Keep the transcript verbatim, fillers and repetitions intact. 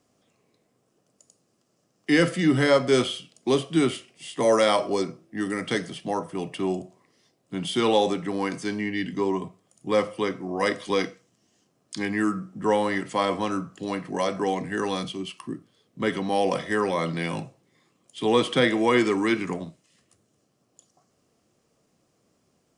if you have this, let's just start out with, you're going to take the Smart Fill tool and seal all the joints. Then you need to go to left click, right click, and you're drawing at five hundred points where I draw in hairline, so it's make them all a hairline now. So let's take away the original.